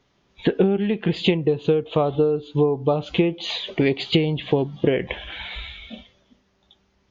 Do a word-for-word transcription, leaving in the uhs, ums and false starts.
The early Christian Desert Fathers wove baskets to exchange for bread.